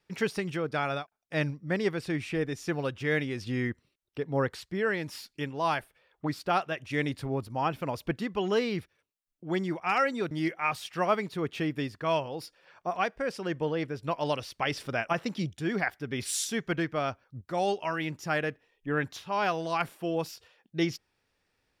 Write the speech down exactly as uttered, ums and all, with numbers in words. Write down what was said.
Interesting, Jordana. And many of us who share this similar journey as you get more experience in life, we start that journey towards mindfulness. But do you believe when you are in your, you are striving to achieve these goals, I personally believe there's not a lot of space for that. I think you do have to be super duper goal orientated. Your entire life force needs